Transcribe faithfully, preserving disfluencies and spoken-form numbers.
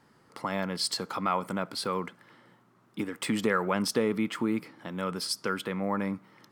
plan is to come out with an episode either Tuesday or Wednesday of each week. I know this is Thursday morning.